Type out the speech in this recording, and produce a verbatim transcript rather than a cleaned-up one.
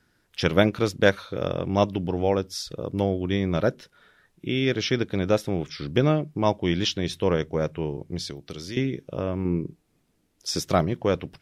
Червен кръст, бях млад доброволец много години наред и реших да кандидатствам в чужбина. Малко и лична история, която ми се отрази. Сестра ми, която